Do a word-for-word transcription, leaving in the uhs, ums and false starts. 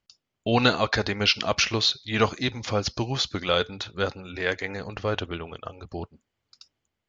Ohne akademischen Abschluss, jedoch ebenfalls berufsbegleitend werden Lehrgänge und Weiterbildungen angeboten.